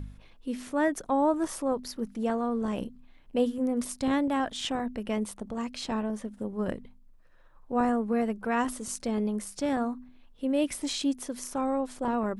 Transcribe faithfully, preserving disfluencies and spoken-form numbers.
He floods all the slopes with yellow light, making them stand out sharp against the black shadows of the wood, while where the grass is standing still, he makes the sheets of sorrel flower